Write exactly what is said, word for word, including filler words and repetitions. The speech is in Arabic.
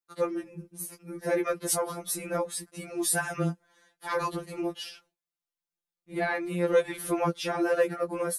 من تقريبا تسعة وخمسين أو ستين مساهمة في حاجة وتلاتين ماتش. يعني الراجل في ماتش على لايك رقم